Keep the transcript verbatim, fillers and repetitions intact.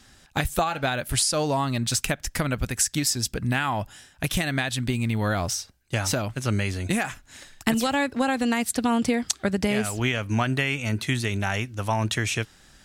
I thought about it for so long and just kept coming up with excuses, but now I can't imagine being anywhere else. Yeah, so it's amazing. Yeah. And it's, what are what are the nights to volunteer or the days? Yeah, we have Monday and Tuesday night, the volunteer shift.